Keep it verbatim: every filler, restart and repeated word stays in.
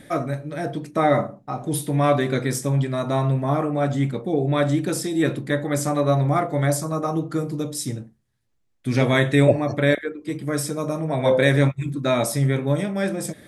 Ah, né? É tu que tá acostumado aí com a questão de nadar no mar, uma dica. Pô, uma dica seria, tu quer começar a nadar no mar, começa a nadar no canto da piscina. Tu já vai ter uma prévia do que que vai ser nadar no mar. Uma prévia muito da sem vergonha, mas vai ser